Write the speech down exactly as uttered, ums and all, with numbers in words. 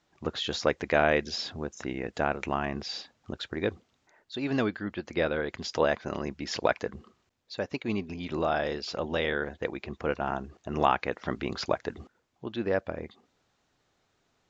Looks just like the guides with the dotted lines. Looks pretty good. So even though we grouped it together, it can still accidentally be selected. So I think we need to utilize a layer that we can put it on and lock it from being selected. We'll do that by